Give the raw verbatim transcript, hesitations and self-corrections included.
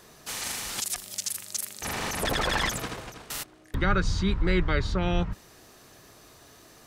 Got a seat made by Saul.